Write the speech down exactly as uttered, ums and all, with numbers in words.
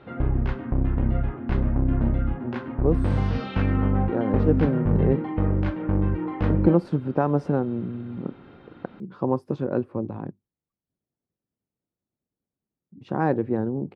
بص، يعني شايف ان ايه، ممكن اصرف بتاع مثلا خمستاشر الف ولا حاجة. مش عارف يعني، ممكن